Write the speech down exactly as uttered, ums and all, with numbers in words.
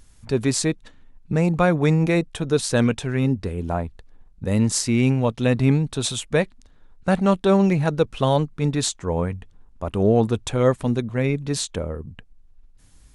The visit, made by Wingate to the cemetery in daylight, then seeing what led him to suspect that not only had the plant been destroyed, but all the turf on the grave disturbed.